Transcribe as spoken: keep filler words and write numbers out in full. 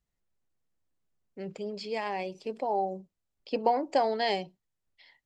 Entendi. Ai, que bom. Que bom então, né?